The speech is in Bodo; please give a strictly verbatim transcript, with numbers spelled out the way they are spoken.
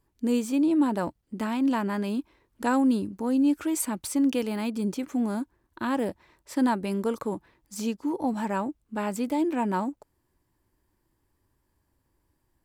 नैजिनि मादाव दाइन लानानै गावनि बयनिख्रुइ साबसिन गेलेनाय दिन्थिफुङो आरो सोनाब बेंगलखौ जिगु अभाराव बाजिदाइन रानआव